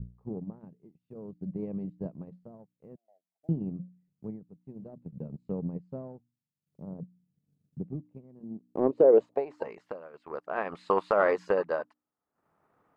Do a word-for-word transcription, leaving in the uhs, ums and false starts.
cool mod. It shows the damage that myself and my team, when you're platooned up, have done. So myself, uh, the boot cannon. Oh, I'm sorry, it was Space Ace that I was with. I am so sorry I said that.